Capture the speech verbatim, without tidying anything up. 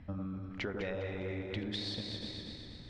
Um, Dragay, Deuce,